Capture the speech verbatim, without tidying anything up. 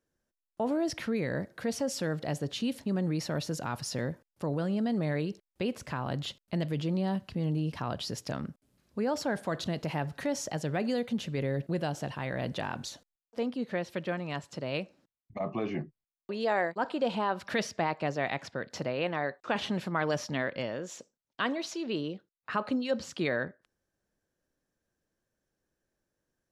Over his career, Chris has served as the Chief Human Resources Officer for William and Mary, Bates College, and the Virginia Community College System. We also are fortunate to have Chris as a regular contributor with us at Higher Ed Jobs. Thank you, Chris, for joining us today. My pleasure. We are lucky to have Chris back as our expert today, and our question from our listener is, on your C V, how can you obscure